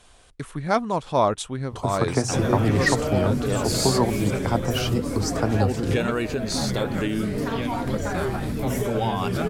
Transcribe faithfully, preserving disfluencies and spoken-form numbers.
If we have not hearts, we have eyes. Autrefois cassés parmi les champignons sont aujourd'hui rattachés aux stramenophiles. Generations start to go on.